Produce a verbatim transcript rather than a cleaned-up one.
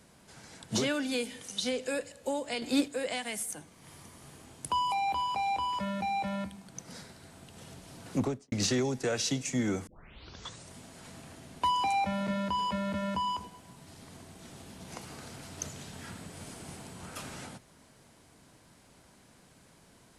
Géoliers, G E O L I E R S. Gothique, G O T H I Q E.